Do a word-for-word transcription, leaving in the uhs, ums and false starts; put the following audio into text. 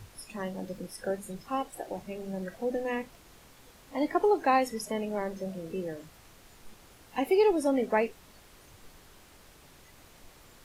trying on different skirts and tops that were hanging on the clothing rack, and a couple of guys were standing around drinking beer. I figured it was only right